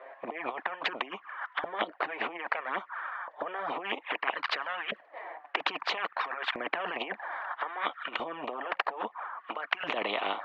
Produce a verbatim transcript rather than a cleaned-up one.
ᱵᱮᱜᱷᱚᱴᱚᱱ ᱡᱩᱫᱤ ᱟᱢᱟᱜ ᱠᱷᱚᱭ ᱦᱩᱭ ᱟᱠᱟᱱᱟ, ᱚᱱᱟ ᱦᱩᱭ ᱮᱴᱟᱜ ᱪᱟᱞᱟᱣᱤᱡ ᱛᱤᱠᱤᱪᱪᱷᱟ ᱠᱷᱚᱨᱚᱪ ᱢᱮᱴᱟᱣ ᱞᱟᱹᱜᱤᱫ ᱟᱢᱟᱜ ᱫᱷᱚᱱ ᱫᱚᱞᱚᱛ ᱠᱚ ᱵᱟᱹᱛᱤᱞ ᱫᱟᱲᱮᱭᱟᱜᱼᱟ।